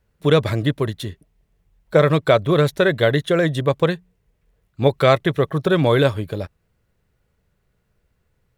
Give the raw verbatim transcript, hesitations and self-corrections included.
ପୂରା ଭାଙ୍ଗିପଡ଼ିଚି, କାରଣ କାଦୁଅ ରାସ୍ତାରେ ଗାଡ଼ି ଚଳାଇ ଯିବା ପରେ ମୋ କାର୍‌ଟି ପ୍ରକୃତରେ ମଇଳା ହୋଇଗଲା।